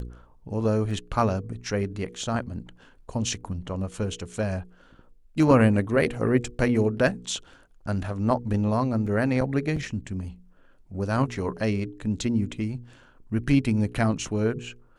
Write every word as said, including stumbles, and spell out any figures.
although his pallor betrayed the excitement consequent on a first affair. "You are in a great hurry to pay your debts, and have not been long under any obligation to me. Without your aid," continued he, repeating the Count's words,